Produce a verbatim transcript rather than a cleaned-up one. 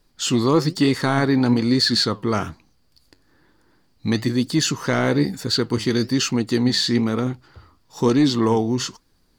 Σου δόθηκε η χάρη να μιλήσεις απλά. Με τη δική σου χάρη θα σε αποχαιρετήσουμε κι εμείς σήμερα, χωρίς λόγους,